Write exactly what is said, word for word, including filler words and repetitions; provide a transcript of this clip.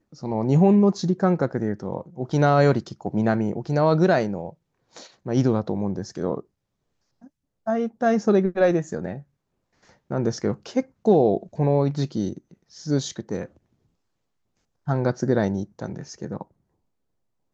その日本の地理感覚でいうと、沖縄より結構南、沖縄ぐらいの、まあ、緯度だと思うんですけど、大体それぐらいですよね。なんですけど、結構この時期涼しくて、さんがつぐらいに行ったんですけど、